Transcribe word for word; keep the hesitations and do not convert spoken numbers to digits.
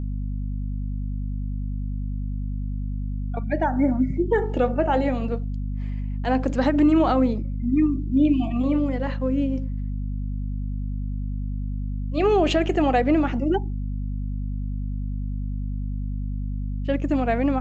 اتربيت عليهم. اتربيت عليهم دول. انا كنت بحب نيمو قوي. نيمو نيمو نيمو يا لهوي. نيمو وشركة المرعبين المحدودة. شركة المرعبين